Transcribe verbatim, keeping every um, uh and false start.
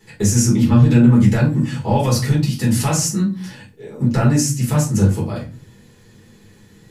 Es ist so, ich mache mir dann immer Gedanken, oh, was könnte ich denn fasten? Und dann ist die Fastenzeit vorbei.